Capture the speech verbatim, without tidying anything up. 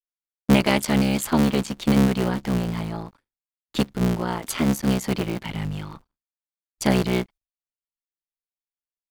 내가 전에 성의를 지키는 무리와 동행하여 기쁨과 찬송의 소리를 바라며 저희를